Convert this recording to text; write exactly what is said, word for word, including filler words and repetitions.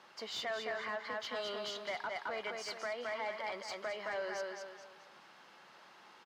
to show you how to change the upgraded spray head and spray hose